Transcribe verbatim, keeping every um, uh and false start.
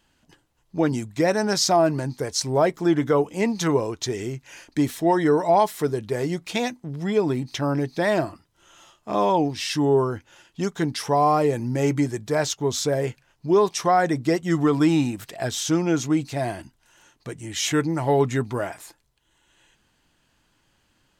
When you get an assignment that's likely to go into O T before you're off for the day, you can't really turn it down. Oh, sure, you can try and maybe the desk will say, "We'll try to get you relieved as soon as we can," but you shouldn't hold your breath.